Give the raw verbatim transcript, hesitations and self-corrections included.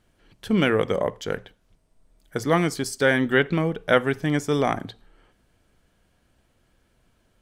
to mirror the object. As long as you stay in grid mode, everything is aligned.